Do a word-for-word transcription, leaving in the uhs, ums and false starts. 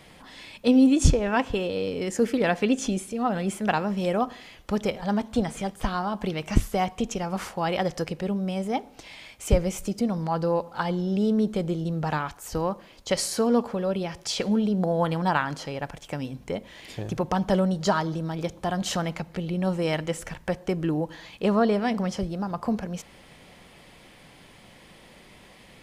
E mi diceva che suo figlio era felicissimo, non gli sembrava vero, pote- alla mattina si alzava, apriva i cassetti, tirava fuori, ha detto che per un mese si è vestito in un modo al limite dell'imbarazzo, cioè solo colori accesi, un limone, un'arancia era praticamente, sì. Tipo pantaloni gialli, maglietta arancione, cappellino verde, scarpette blu, e voleva incominciare a dire: mamma, comprami